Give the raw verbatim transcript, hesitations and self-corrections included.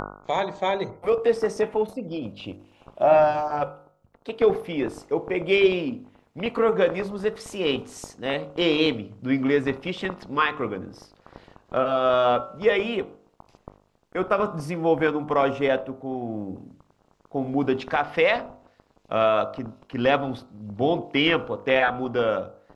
Fale, fale. Meu T C C foi o seguinte, uh, o que que eu fiz? Eu peguei micro-organismos eficientes, né? E M, do inglês Efficient Microorganisms. Uh, e aí, eu estava desenvolvendo um projeto com, com muda de café, uh, que, que leva um bom tempo até a muda